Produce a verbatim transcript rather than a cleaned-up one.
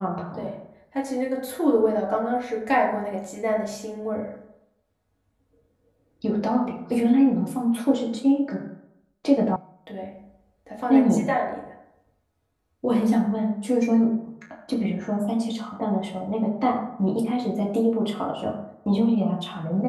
嗯，对，它其实那个醋的味道刚刚是盖过那个鸡蛋的腥味儿。有道理。原来你们放醋是这个，这个道理。对，它放在鸡蛋里的。我很想问，就是说，就比如说番茄炒蛋的时候，那个蛋，你一开始在第一步炒的时候，你就是给它炒的嫩